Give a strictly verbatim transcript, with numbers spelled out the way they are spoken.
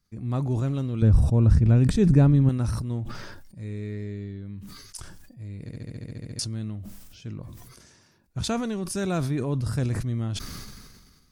מה גורם לנו לאכול אכילה רגשית, גם אם אנחנו עצמנו שלא. עכשיו אני רוצה להביא עוד חלק ממה